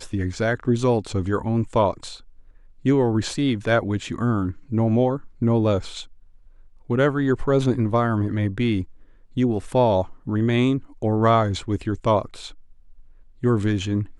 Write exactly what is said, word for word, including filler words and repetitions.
the exact results of your own thoughts. You will receive that which you earn, no more, no less. Whatever your present environment may be, you will fall, remain, or rise with your thoughts. Your vision,